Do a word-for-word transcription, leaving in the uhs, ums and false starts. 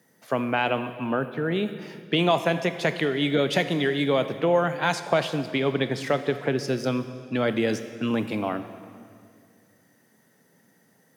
From Madam Mercury, being authentic, check your ego, checking your ego at the door, ask questions, be open to constructive criticism, new ideas, and linking arm.